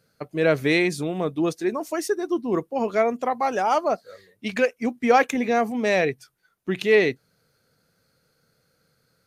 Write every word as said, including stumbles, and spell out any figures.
a primeira vez, uma, duas, três, não foi ser dedo duro. Porra, o cara não trabalhava e, e o pior é que ele ganhava o mérito. Porque